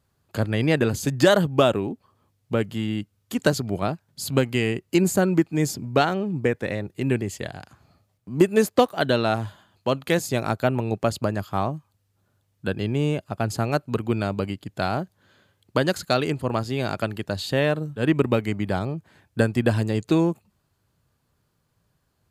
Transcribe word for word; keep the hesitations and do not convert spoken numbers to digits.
Karena ini adalah sejarah baru bagi kita semua sebagai insan bisnis Bank B T N Indonesia. Business Talk adalah podcast yang akan mengupas banyak hal dan ini akan sangat berguna bagi kita. Banyak sekali informasi yang akan kita share dari berbagai bidang dan tidak hanya itu,